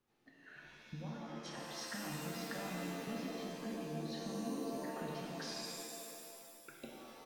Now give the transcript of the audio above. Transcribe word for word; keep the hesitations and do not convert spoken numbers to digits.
While Tap Sky has garnered positive reviews from music critics.